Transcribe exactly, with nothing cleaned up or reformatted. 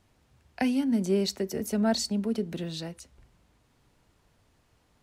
А я надеюсь, что тетя Марш не будет брюзжать.